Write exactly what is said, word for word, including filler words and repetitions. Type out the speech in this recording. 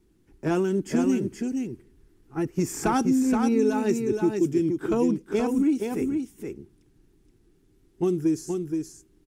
Alan Turing. Alan Turing. And he suddenly, he suddenly realized, realized that you could encode, encode everything, everything on this, on this